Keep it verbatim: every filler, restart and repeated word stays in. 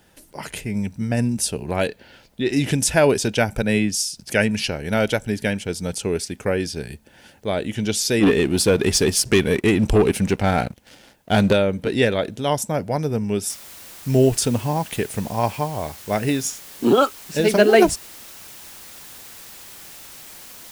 fucking mental. Like, you can tell it's a Japanese game show. You know, Japanese game shows are notoriously crazy. Like, you can just see that it was a, it's it's been imported from Japan. And um, but yeah, like last night, one of them was Morten Harket from a-ha. Like, he's. Is he the lead?